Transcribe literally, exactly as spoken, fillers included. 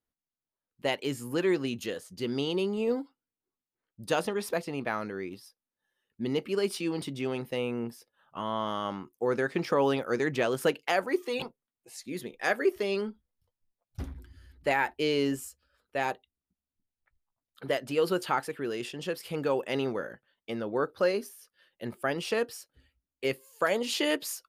that is literally just demeaning you, doesn't respect any boundaries, manipulates you into doing things, um, or they're controlling, or they're jealous, like everything, excuse me, everything that is, that, that deals with toxic relationships can go anywhere in the workplace, in friendships. If friendships